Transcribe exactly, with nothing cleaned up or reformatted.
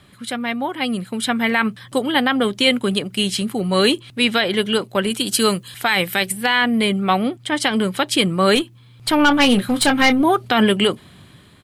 hai không hai mốt đến hai nghìn không trăm hai mươi lăm cũng là năm đầu tiên của nhiệm kỳ chính phủ mới. Vì vậy, lực lượng quản lý thị trường phải vạch ra nền móng cho chặng đường phát triển mới. Trong năm hai nghìn không trăm hai mươi mốt, toàn lực lượng